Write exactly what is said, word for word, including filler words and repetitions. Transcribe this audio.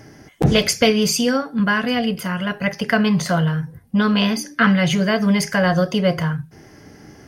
L'expedició va realitzar-la pràcticament sola, només amb l'ajuda d'un escalador tibetà.